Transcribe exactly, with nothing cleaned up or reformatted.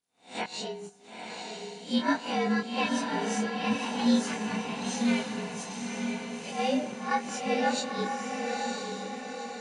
Actions.